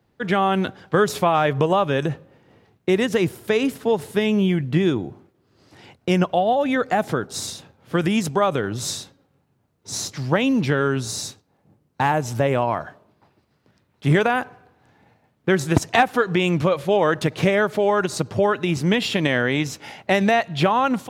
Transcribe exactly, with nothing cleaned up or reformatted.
Third John, verse five, beloved, it is a faithful thing you do. In all your efforts for these brothers, strangers as they are. Do you hear that? There's this effort being put forward to care for, to support these missionaries, and that John